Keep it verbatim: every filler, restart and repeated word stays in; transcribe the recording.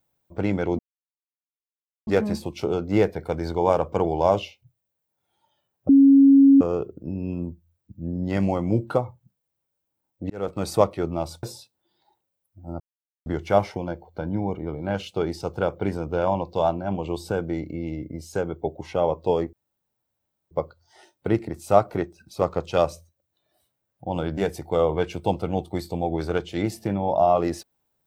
primjer u djetinjstvu, dijete kad izgovara prvu laž, njemu je muka, vjerojatno je svaki od nas bio čašu, neku tanjur ili nešto i sad treba priznati da je ono to, a ne može u sebi i, i sebe pokušava to ipak prikrit, sakrit, svaka čast onoj djeci koja već u tom trenutku isto mogu izreći istinu, ali